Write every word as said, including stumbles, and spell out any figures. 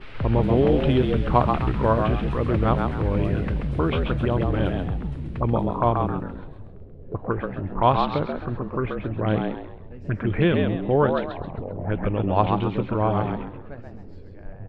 From of old he has been taught to regard his brother Mountjoy as the first of young men among commoners, the first in prospect and the first in rank, and to him Florence had been allotted as a bride.